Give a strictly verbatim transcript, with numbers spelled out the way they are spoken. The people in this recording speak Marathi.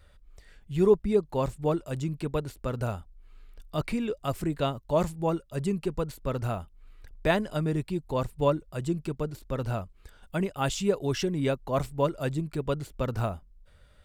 युरोपीय कॉर्फबॉल अजिंक्यपद स्पर्धा, अखिल आफ्रिका कॉर्फबॉल अजिंक्यपद स्पर्धा, पॅन अमेरिकी कॉर्फबॉल अजिंक्यपद स्पर्धा आणि आशिया ओशनिया कॉर्फबॉल अजिंक्यपद स्पर्धा.